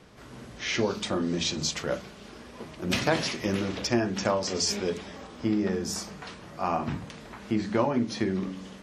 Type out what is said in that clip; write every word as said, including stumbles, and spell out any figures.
short-term missions trip. And the text in Luke ten tells us that he is um, he's going to